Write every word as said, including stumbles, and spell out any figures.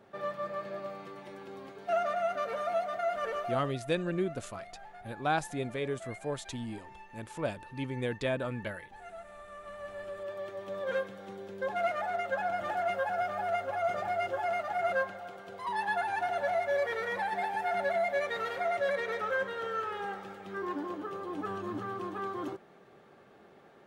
The armies then renewed the fight, and at last the invaders were forced to yield and fled, leaving their dead unburied.